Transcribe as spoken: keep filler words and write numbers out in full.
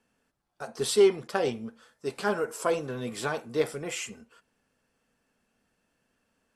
At the same time, they cannot find an exact definition.